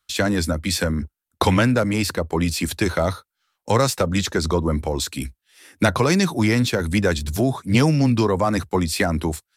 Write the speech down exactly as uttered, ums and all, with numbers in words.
ścianie z napisem Komenda Miejska Policji w Tychach oraz tabliczkę z godłem Polski. Na kolejnych ujęciach widać dwóch nieumumundurowanych policjantów